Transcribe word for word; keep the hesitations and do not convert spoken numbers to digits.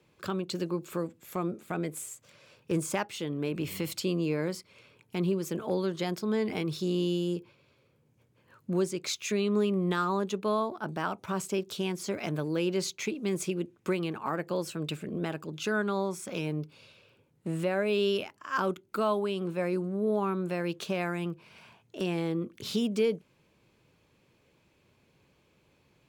coming to the group for from from its inception, maybe fifteen years. And he was an older gentleman, and he was extremely knowledgeable about prostate cancer and the latest treatments. He would bring in articles from different medical journals, and very outgoing, very warm, very caring. And he did